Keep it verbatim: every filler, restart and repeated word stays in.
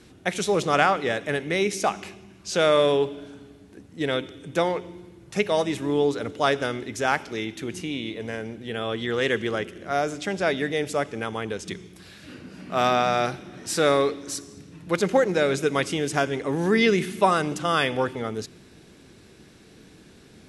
Extrasolar is not out yet, and it may suck. So, you know, don't take all these rules and apply them exactly to a T, and then, you know, a year later be like, as it turns out, your game sucked, and now mine does too. Uh, so, what's important, though, is that my team is having a really fun time working on this.